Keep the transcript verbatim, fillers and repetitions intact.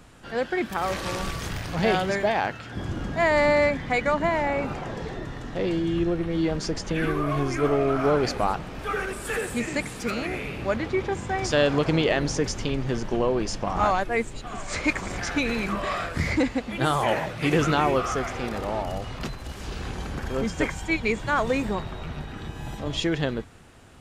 Yeah, they're pretty powerful. Oh, hey, yeah, he's they're... back. Hey, hey, girl, hey. Hey, look at me, I'm sixteen, his little glowy spot. He's sixteen? What did you just say? I said, look at me, M sixteen, his glowy spot. Oh, I thought he said sixteen. No, he does not look sixteen at all. He he's sixteen, he's not legal. Don't shoot him.